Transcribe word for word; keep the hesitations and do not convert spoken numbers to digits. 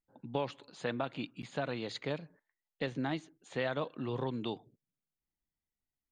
Bost zenbaki izarrei esker, ez naiz zeharo lurrundu.